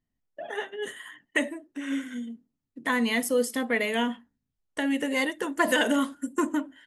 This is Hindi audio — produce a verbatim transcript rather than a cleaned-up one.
पता नहीं यार, सोचना पड़ेगा। तभी तो कह रही तुम बता दो।